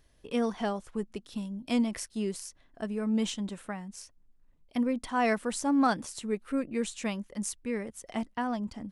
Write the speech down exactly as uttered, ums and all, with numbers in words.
ill health with the king in excuse of your mission to France, and retire for some months to recruit your strength and spirits at Allington.